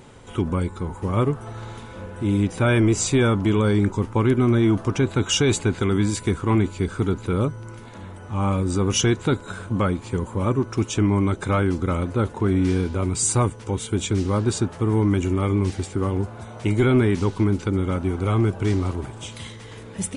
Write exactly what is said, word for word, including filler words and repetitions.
tu Bajka o Hvaru. I ta emisija bila je inkorporirana i u početak šeste televizijske hronike H R T-a, a završetak Bajke o Hvaru čućemo na kraju grada, koji je danas sav posvećen dvadeset prvom Međunarodnom festivalu igrane i dokumentarne radiodrame Pri Marulić.